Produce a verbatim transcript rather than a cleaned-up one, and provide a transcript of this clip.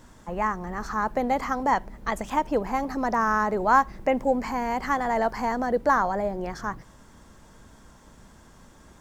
หลายอย่างนะคะเป็นได้ทั้งแบบอาจจะแค่ผิวแห้งธรรมดาหรือว่าเป็นภูมิแพ้ทานอะไรแล้วแพ้มาหรือเปล่าอะไรอย่างเงี้ยค่ะ